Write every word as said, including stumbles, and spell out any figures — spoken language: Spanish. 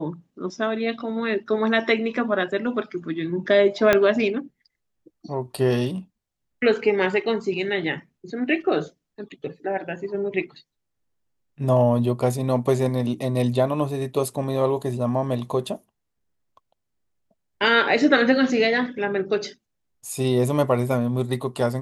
no sabría cómo es, cómo es la técnica para hacerlo porque pues yo nunca he hecho algo así, ¿no? Ok. Los que más se consiguen allá. Son ricos, son ricos, la verdad sí son muy ricos. No, yo casi no. Pues en el, en el llano no sé si tú has comido algo que se llama melcocha. Ah, eso también se consigue allá, la melcocha. Sí, eso me parece también muy rico que hacen